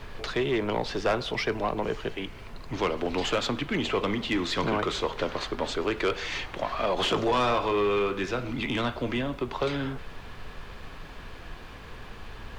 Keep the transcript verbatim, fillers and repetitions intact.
Et maintenant ces ânes sont chez moi dans mes prairies. Voilà, bon, donc c'est un petit peu une histoire d'amitié aussi en quelque ouais. sorte, hein, parce que bon, c'est vrai que pour euh, recevoir euh, des ânes, il y en a combien à peu près?